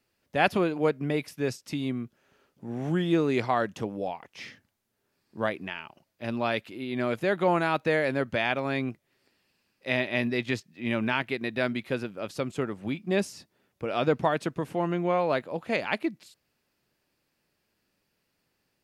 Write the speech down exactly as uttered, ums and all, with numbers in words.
That's what, what makes this team really hard to watch right now. And, like, you know, if they're going out there and they're battling and, and they just, you know, not getting it done because of, of some sort of weakness, but other parts are performing well, like, okay, I could